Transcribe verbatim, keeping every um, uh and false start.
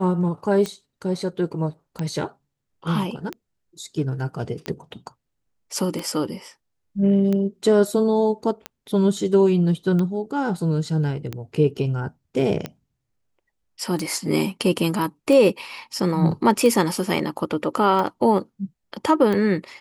あ、まあ、会社、会社というか、まあ、会社なはい。のかな、組織の中でってことか。そうです、そうです。えー、じゃあ、そのか、その指導員の人の方が、その社内でも経験があって、そうですね。経験があって、その、うん、まあ、小さな些細なこととかを、多分、